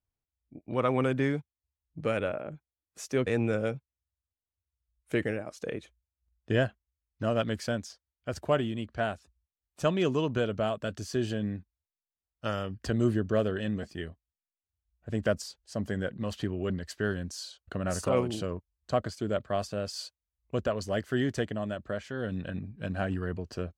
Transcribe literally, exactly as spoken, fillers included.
what I want to do, but uh, still in the figuring it out stage. Yeah, no, that makes sense. That's quite a unique path. Tell me a little bit about that decision uh, to move your brother in with you. I think that's something that most people wouldn't experience coming out of so, college. So talk us through that process, what that was like for you, taking on that pressure, and and and how you were able to